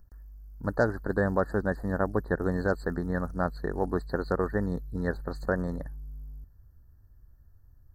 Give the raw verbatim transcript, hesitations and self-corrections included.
Мы также придаем большое значение работе Организации Объединенных Наций в области разоружения и нераспространения.